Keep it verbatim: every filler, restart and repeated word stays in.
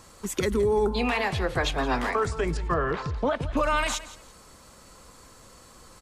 Schedule. You might have to refresh my memory. First things first. Let's put on a sh